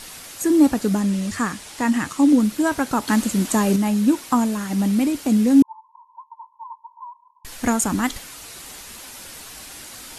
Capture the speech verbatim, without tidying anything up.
ซึ่งในปัจจุบันนี้ค่ะการหาข้อมูลเพื่อประกอบการตัดสินใจในยุคออนไลน์มันไม่ได้เป็นเรื่องเราสามารถ